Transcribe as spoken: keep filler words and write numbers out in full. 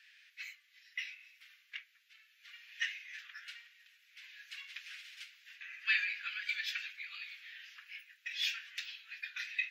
Wait, wait, I'm not even trying to be on you. I'm just trying to, oh my god.